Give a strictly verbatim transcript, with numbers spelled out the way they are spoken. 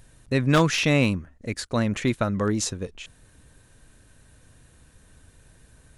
"They've no shame," exclaimed Trifon Borisovich.